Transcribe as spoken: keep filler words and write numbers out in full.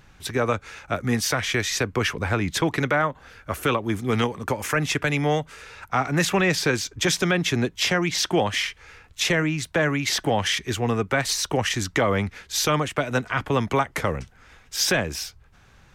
together. Uh, me and Sasha, she said, Bush, what the hell are you talking about? I feel like we've we're not got a friendship anymore. Uh, and this one here says, just to mention that cherry squash, cherries, berry squash is one of the best squashes going, so much better than apple and blackcurrant. Says